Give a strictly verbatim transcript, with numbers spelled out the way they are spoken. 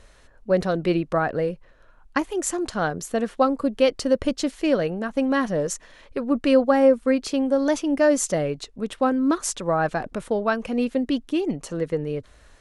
went on Biddy brightly. "I think sometimes that if one could get to the pitch of feeling nothing matters, it would be a way of reaching the letting go stage, which one must arrive at before one can even begin to live in the